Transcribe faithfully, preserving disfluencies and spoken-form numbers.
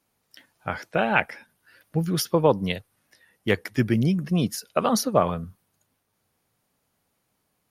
"Ach tak, mówił swobodnie, jak gdyby nigdy nic, awansowałem."